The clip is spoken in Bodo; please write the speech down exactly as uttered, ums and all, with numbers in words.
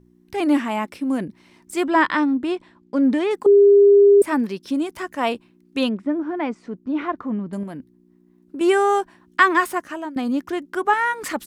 फोथायनो हायाखैमोन जेब्ला आं बे उन्दै सानरिखिनि थाखाय बेंकजों होनाय सुतनि हारखौ नुदोंमोन। बेयो आं आसा खालामनायनिख्रुइ गोबां साबसिन!